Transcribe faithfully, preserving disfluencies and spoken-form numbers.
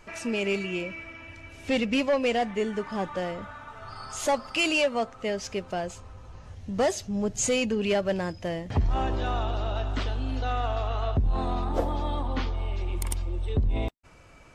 मेरे लिए, फिर भी वो मेरा दिल दुखाता है। सबके लिए वक्त है उसके पास, बस मुझसे ही दूरियां बनाता है। आजा